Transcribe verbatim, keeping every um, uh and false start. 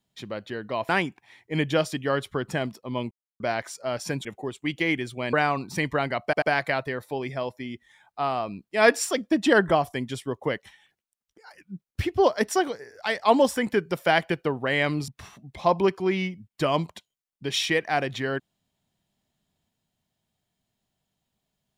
about Jared Goff, ninth in adjusted yards per attempt among backs uh, since, of course, week eight is when Brown, Saint Brown got back, back out there fully healthy. Um, yeah, it's like the Jared Goff thing, just real quick. People, it's like, I almost think that the fact that the Rams p- publicly dumped the shit out of Jared